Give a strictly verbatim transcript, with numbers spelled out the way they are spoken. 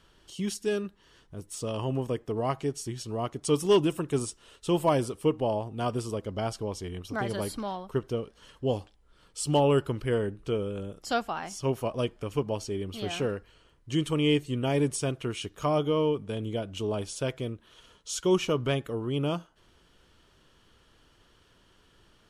Houston. That's uh, home of like the Rockets, the Houston Rockets. So it's a little different because SoFi is football. Now this is like a basketball stadium. So right, think so of like small. crypto. Well, smaller compared to SoFi. SoFi, like the football stadiums yeah. for sure. June twenty-eighth, United Center, Chicago. Then you got July second, Scotiabank Arena.